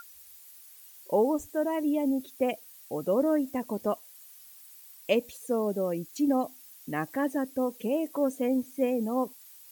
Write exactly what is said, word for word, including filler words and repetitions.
オーストラリアに来て驚いたこと。エピソードいちの中里恵子先生の